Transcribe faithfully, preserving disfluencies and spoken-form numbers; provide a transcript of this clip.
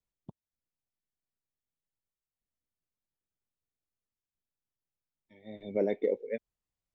À, vậy là kiểu của em